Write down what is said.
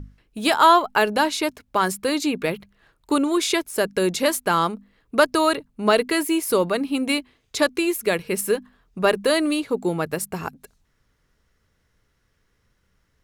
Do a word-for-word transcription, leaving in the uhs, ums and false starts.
یہِ آو ارداہ شتھ پانٛژتٲجی پٮ۪ٹھ کُنوُہ شتھ ستتأجی ہَس تام بطور مرکزی صوبن ہٕنٛدِ چھتیس گڑھ حصہٕ برطانوی حکومتس تحت۔